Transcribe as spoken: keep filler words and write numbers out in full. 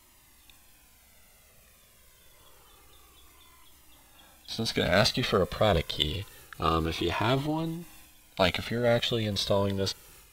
So it's going to ask you for a product key. Um, if you have one, like if you're actually installing this